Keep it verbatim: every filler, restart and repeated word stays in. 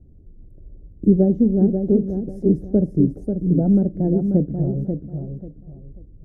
Hi va jugar tots sis partits i va marcar disset gols.